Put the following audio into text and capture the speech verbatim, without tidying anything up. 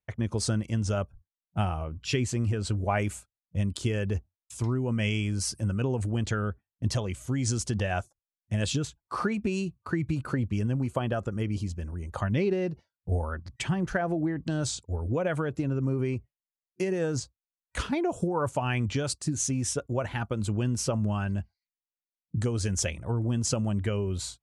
Jack Nicholson ends up uh, chasing his wife and kid through a maze in the middle of winter until he freezes to death. And it's just creepy, creepy, creepy. And then we find out that maybe he's been reincarnated or time travel weirdness or whatever at the end of the movie. It is kind of horrifying just to see what happens when someone goes insane or when someone goes